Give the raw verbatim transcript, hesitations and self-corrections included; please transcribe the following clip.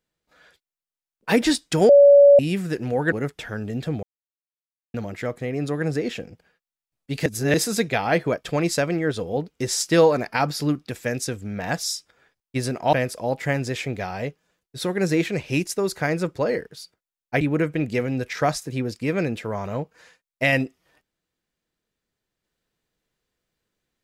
I just don't believe that Morgan would have turned into more in the Montreal Canadiens organization. Because this is a guy who at twenty-seven years old is still an absolute defensive mess. He's an offense, all transition guy. This organization hates those kinds of players. He would have been given the trust that he was given in Toronto. And